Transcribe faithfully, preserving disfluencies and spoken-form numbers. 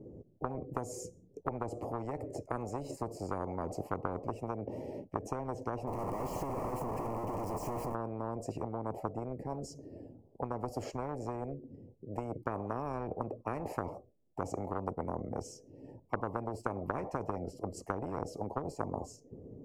um das, um das Projekt an sich sozusagen mal zu verdeutlichen, denn wir zählen jetzt gleich ein paar Beispiele auf, mit denen du diese zwölf neunundneunzig im Monat verdienen kannst, und dann wirst du schnell sehen, wie banal und einfach das im Grunde genommen ist. Aber wenn du es dann weiterdenkst und skalierst und größer machst,